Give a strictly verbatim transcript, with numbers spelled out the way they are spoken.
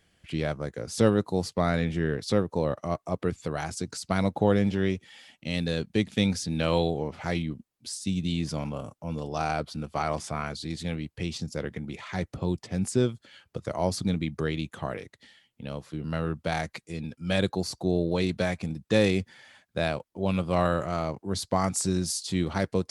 if you have like a cervical spine injury or cervical or uh, upper thoracic spinal cord injury. And the big things to know of how you see these on the on the labs and the vital signs. These are going to be patients that are going to be hypotensive, but they're also going to be bradycardic. You know, if we remember back in medical school, way back in the day, that one of our uh, responses to hypotension